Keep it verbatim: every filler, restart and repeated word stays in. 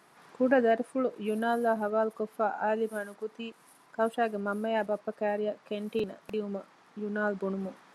ކުޑަ ދަރިފުޅު ޔުނާލްއާ ހަވާލުކޮށްފައި އާލިމާ ނުކުތީ ކައުޝާގެ މަންމަޔާ ބައްޕަ ކައިރިއަށް ކެންޓީނަ ދިޔުމަށް ޔުނާލް ބުނުމުން